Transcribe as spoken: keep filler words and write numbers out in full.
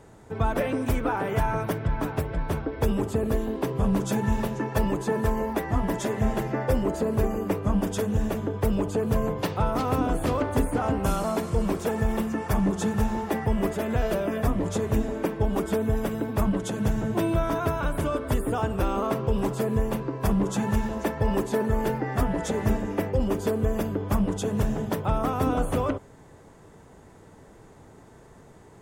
babengi baya umuchele bamuchele umuchele bamuchele umuchele bamuchele umuchele ah soti sana umuchele bamuchele umuchele bamuchele umuchele bamuchele ah soti sana umuchele bamuchele umuchele bamuchele umuchele bamuchele ah soti